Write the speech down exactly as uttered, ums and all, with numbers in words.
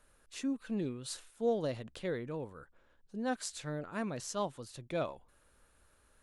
Two canoes full they had carried over. The next turn I myself was to go.